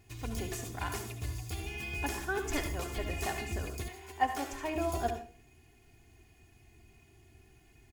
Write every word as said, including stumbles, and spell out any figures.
from Jason Rye. A content note for this episode, as the title of